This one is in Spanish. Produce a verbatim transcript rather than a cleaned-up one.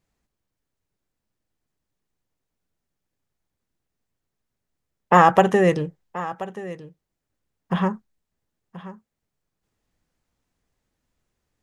Ah, aparte del, ah, aparte del, ajá, ajá.